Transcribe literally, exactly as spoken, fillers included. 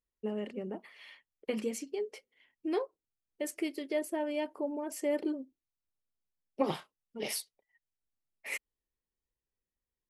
La berrionda. El día siguiente. No, es que yo ya sabía cómo hacerlo. Oh, eso.